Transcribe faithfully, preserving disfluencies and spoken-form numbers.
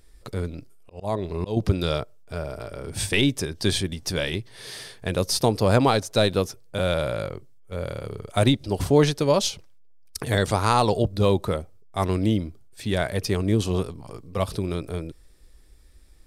een langlopende uh, veete tussen die twee. En dat stamt al helemaal uit de tijd dat uh, uh, Ariep nog voorzitter was. Er verhalen opdoken, anoniem, via R T L Nieuws bracht toen een, een